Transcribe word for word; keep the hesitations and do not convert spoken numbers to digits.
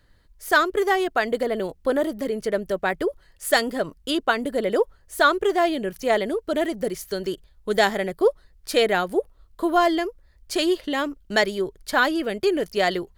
సాంప్రదాయ పండుగలను పునరుద్ధరించడంతో పాటు, సంఘం ఈ పండుగలలో సాంప్రదాయ నృత్యాలను పునరుద్ధరిస్తుంది, ఉదాహరణకు, చ్ఛేరావు, ఖువాల్లం, చెయిహ్లాం మరియు ఛాయి వంటి నృత్యాలు.